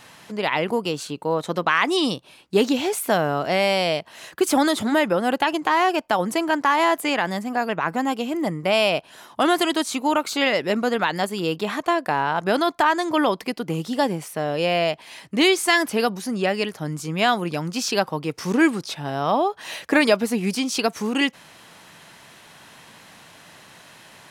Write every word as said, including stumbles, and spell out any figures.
분들이 알고 계시고 저도 많이 얘기했어요. 예. 그 저는 정말 면허를 따긴 따야겠다. 언젠간 따야지라는 생각을 막연하게 했는데 얼마 전에 또 지구오락실 멤버들 만나서 얘기하다가 면허 따는 걸로 어떻게 또 내기가 됐어요. 예. 늘상 제가 무슨 이야기를 던지면 우리 영지 씨가 거기에 불을 붙여요. 그럼 옆에서 유진 씨가 불을